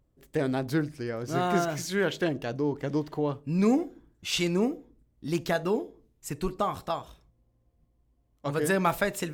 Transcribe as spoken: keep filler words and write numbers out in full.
T'es un adulte, Léa. Ah. Qu'est-ce que tu veux acheter un cadeau? Cadeau de quoi? Nous, chez nous, les cadeaux, c'est tout le temps en retard. On okay. va dire, ma fête, c'est le...